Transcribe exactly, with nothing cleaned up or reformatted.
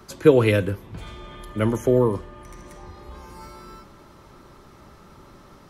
It's Pillhead, number four.